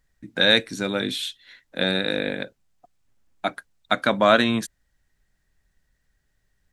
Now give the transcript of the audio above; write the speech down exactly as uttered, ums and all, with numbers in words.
techs, elas é, ac- acabarem